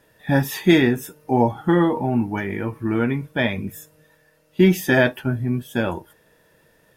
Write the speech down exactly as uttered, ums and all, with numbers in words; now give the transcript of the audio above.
has his or her own way of learning things, he said to himself.